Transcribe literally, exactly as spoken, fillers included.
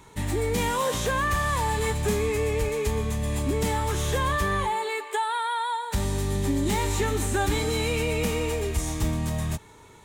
Неужели ты, неужели так нечем заменить?